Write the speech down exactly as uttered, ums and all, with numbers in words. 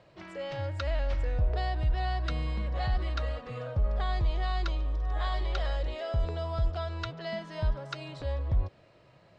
Tell, tell, tell, baby, baby, baby, baby, oh. Honey, honey, honey, honey, oh. No one can replace your position.